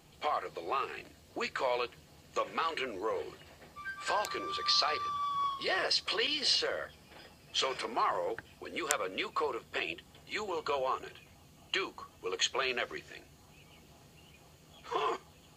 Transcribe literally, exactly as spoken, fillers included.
part of the line. We call it the Mountain Road. Falcon was excited. Yes, please, sir. So tomorrow, when you have a new coat of paint, you will go on it. Duke will explain everything. Huh.